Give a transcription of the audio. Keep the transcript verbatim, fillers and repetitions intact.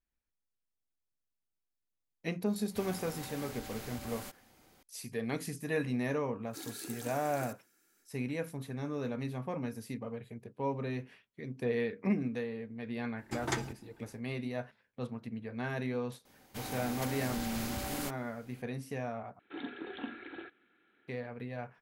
Entonces tú me estás diciendo que, por ejemplo, si de no existir el dinero, la sociedad seguiría funcionando de la misma forma, es decir, va a haber gente pobre, gente de mediana clase, qué sé yo, clase media, los multimillonarios, o sea, no habría mm, una diferencia que habría